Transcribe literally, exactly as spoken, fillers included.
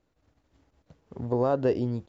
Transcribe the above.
влада и